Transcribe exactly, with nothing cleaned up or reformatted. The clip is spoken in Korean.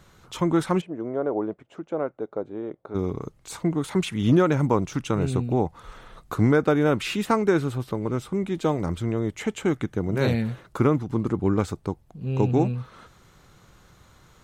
천구백삼십육 년에 올림픽 출전할 때까지 그 천구백삼십이 년에 한번 출전했었고 음. 금메달이나 시상대에서 섰던 거는 손기정, 남승용이 최초였기 때문에 네. 그런 부분들을 몰랐었던 음. 거고